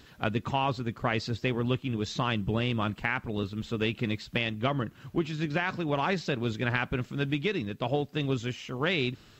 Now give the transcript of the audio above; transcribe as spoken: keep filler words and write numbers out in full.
uh, the cause of the crisis. They were looking to assign blame on capitalism so they can expand government, which is exactly what I said was going to happen from the beginning, that the whole thing was a charade